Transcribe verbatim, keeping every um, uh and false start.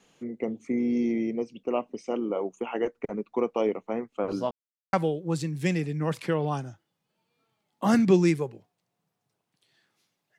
كان في ناس بتلعب في سله وفي حاجات كانت كره طايره فاهم. فال travel was invented in North Carolina. Unbelievable.